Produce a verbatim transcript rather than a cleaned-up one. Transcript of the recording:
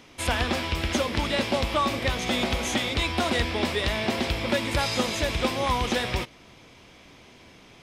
Čo bude potom, každý tuší, nikto nepovie, veď za to všetko môže.